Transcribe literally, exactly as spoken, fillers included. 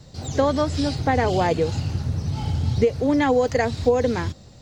Todos los paraguayos, de una u otra forma,